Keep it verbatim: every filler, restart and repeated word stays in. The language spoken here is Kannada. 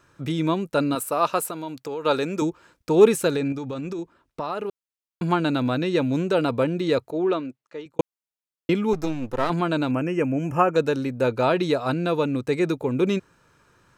ಭೀಮಂ ತನ್ನ ಸಾಹಸಮಂ ತೋರಲೆಂದು ತೋರಿಸಲೆಂದು ಬಂದು ಪಾರ್ವತೀ ಬ್ರಾಹ್ಮಣನ ಮನೆಯ ಮುಂದಣ ಬಂಡಿಯ ಕೂಳಂ ಕೈಕೊಂಡು ನಿಲ್ವುದುಂ ಬ್ರಾಹ್ಮಣನ ಮನೆಯ ಮುಂಭಾಗದಲ್ಲಿದ್ದ ಗಾಡಿಯ ಅನ್ನವನ್ನು ತೆಗೆದುಕೊಂಡು ನಿಂತಳು.